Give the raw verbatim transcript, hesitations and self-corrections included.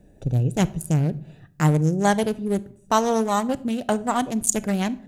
today's episode. I would love it if you would follow along with me over on Instagram.